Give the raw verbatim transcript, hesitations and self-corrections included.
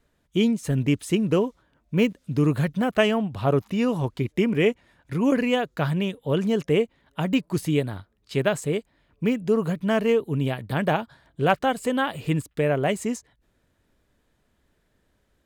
ᱤᱧ ᱥᱚᱱᱫᱤᱯ ᱥᱤᱝ ᱫᱚ ᱢᱤᱫ ᱫᱩᱨᱜᱷᱚᱴᱚᱱᱟ ᱛᱟᱭᱚᱢ ᱵᱷᱟᱨᱚᱛᱤᱭᱚ ᱦᱚᱠᱤ ᱴᱤᱢ ᱨᱮ ᱨᱩᱣᱟᱹᱲ ᱨᱮᱭᱟᱜ ᱠᱟᱹᱦᱱᱤ ᱚᱞ ᱧᱮᱞᱛᱮ ᱟᱹᱰᱤᱭ ᱠᱩᱥᱤᱭᱮᱱᱟ ᱪᱮᱫᱟᱜ ᱥᱮ ᱢᱤᱫ ᱫᱩᱨᱜᱷᱚᱴᱚᱱᱟ ᱨᱮ ᱩᱱᱤᱭᱟᱜ ᱰᱟᱸᱰᱟ ᱞᱟᱛᱟᱨ ᱥᱮᱱᱟᱜ ᱦᱤᱸᱥ ᱯᱮᱨᱟᱞᱟᱭᱥᱤᱥ